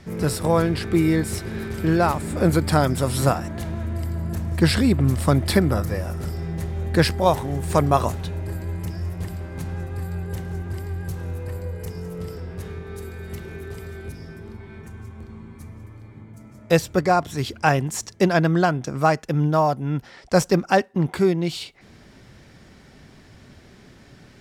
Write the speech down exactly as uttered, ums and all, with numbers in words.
des Rollenspiels Love in the Times of Zeit. Geschrieben von Timberware. Gesprochen von Marott. Es begab sich einst in einem Land weit im Norden, das dem alten König